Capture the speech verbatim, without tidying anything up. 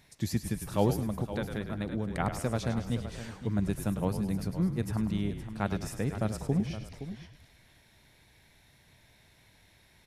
Du sitzt jetzt draußen, man guckt da vielleicht an der Uhr, gab es ja wahrscheinlich nicht. Und man sitzt dann draußen und denkt so, hm, jetzt haben die gerade das Date, war das komisch?